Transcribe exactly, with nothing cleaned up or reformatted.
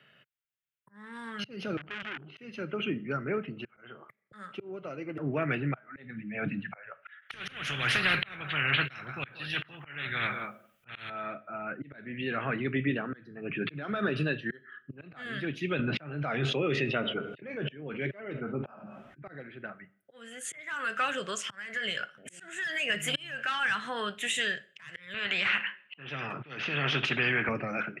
啊。线下的都是线下都是鱼啊，没有顶级牌手。嗯。就我打那个五万美金买入那个里面有顶级牌手。就这么说吧，现在大部分人是打不过 G G Poker 那个呃呃一百 B B， 然后一个 B B 两美金那个局，就两百美金的局，你能打赢就基本的上能打赢所有线下局。就那个局，我觉得 Gary 都打大概率是打不赢。我觉得线上的高手都藏在这里了，是不是那个级别越高，然后就是打的人越厉害？线上对，线上是级别越高，打的很厉害。